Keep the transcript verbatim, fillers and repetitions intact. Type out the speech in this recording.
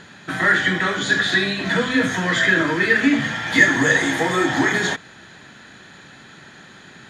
First you don't succeed, pull your foreskin over your head. Get ready for the greatest